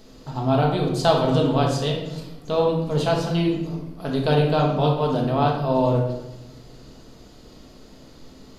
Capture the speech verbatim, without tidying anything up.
हमारा भी उत्साहवर्धन हुआ इससे। तो प्रशासनिक अधिकारी का बहुत बहुत धन्यवाद। और